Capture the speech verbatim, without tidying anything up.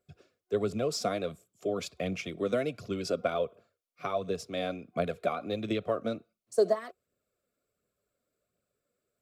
there was no sign of forced entry. Were there any clues about how this man might have gotten into the apartment? So that